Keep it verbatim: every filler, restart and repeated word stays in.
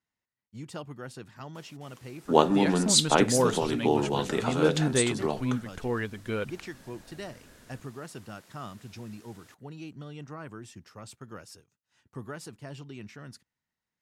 You tell Progressive how much you want to pay for One woman spikes the volleyball while the other attempts to block. Queen Victoria the Good. Get your quote today at Progressive dot com to join the over twenty-eight million drivers who trust Progressive. Progressive Casualty Insurance